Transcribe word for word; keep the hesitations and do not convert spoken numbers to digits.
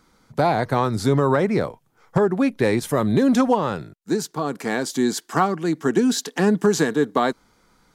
Back on Zoomer Radio. Heard weekdays from noon to one. This podcast is proudly produced and presented by